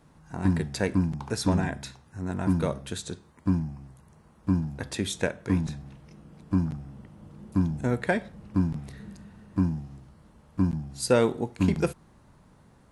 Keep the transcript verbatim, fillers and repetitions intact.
and I could take this one out, and then I've got just a, a two-step beat. Okay? So we'll keep the